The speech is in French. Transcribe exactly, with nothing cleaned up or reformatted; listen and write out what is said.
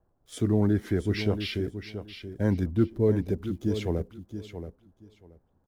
Selon l'effet recherché, un des deux pôles est appliqué sur la